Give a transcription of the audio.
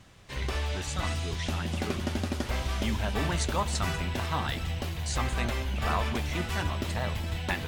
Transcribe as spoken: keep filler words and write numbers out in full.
The sun will shine through. You have always got something to hide, something about which you cannot tell, and